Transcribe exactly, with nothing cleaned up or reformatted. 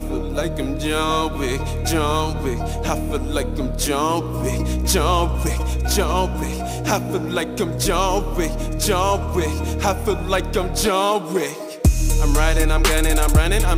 Like I'm John Wick, John Wick. I feel like I'm John Wick, John Wick, John Wick. I feel like I'm John Wick, John Wick. I feel like I'm John Wick. I'm riding, I'm gunning, I'm running, I'm